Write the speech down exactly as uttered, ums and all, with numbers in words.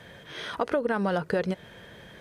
A programmal a környezet